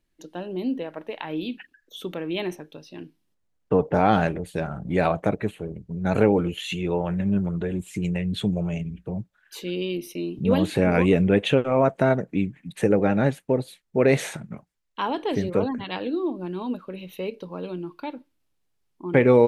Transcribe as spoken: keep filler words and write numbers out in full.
Totalmente. Aparte, ahí súper bien esa actuación. Total, o sea, y Avatar que fue una revolución en el mundo del cine en su momento. Sí, sí. No, o Igual sea, llegó, habiendo hecho Avatar y se lo gana es por, por eso, ¿no? ¿Avatar llegó a Siento que, ganar algo? ¿Ganó mejores efectos o algo en Oscar? ¿O no?